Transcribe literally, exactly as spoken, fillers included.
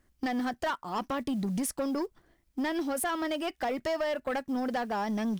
ನನ್ ಹತ್ರ ಆ ಪಾಟಿ ದುಡ್ಡಿಸ್ಕೊಂಡು ನನ್ ಹೊಸ ಮನೆಗೆ ಕಳ್ಪೆ ವೈರ್ ಕೊಡಕ್ ನೋಡ್ದಾಗ ನಂಗ್